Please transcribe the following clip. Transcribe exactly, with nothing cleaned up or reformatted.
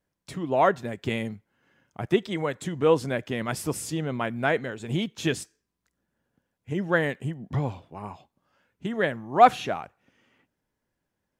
too large in that game. I think he went two bills in that game. I still see him in my nightmares. And he just, he ran, he, oh, wow. He ran roughshod.